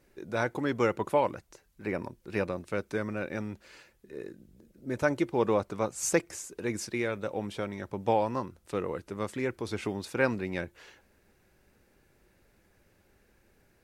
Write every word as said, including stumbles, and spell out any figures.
det här kommer ju börja på kvalet redan, redan för att jag menar en, med tanke på då att det var sex registrerade omkörningar på banan förra året, det var fler positionsförändringar